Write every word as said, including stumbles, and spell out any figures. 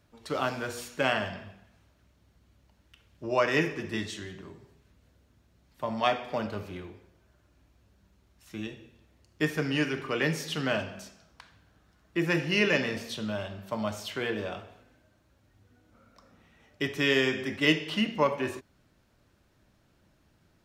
to understand what is the didgeridoo from my point of view. See, it's a musical instrument. It's a healing instrument from Australia. It is the gatekeeper of this